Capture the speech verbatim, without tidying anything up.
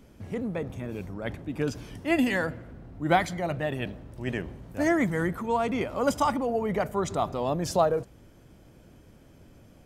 Hidden Bed Canada Direct, because in here, we've actually got a bed hidden. We do. Yeah. Very, very cool idea. Well, let's talk about what we've got first off, though. Let me slide out.